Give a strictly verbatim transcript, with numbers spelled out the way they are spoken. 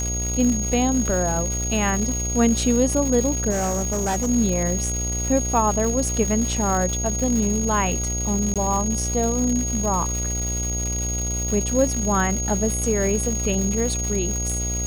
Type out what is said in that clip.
in Bamborough, and, when she was a little girl of eleven years, her father was given charge of the new light on Longstone Rock, which was one of a series of dangerous reefs